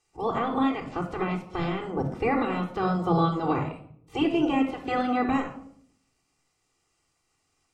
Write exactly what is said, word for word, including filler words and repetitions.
We'll outline a customized plan with clear milestones along the way. See if you can get to feeling your best.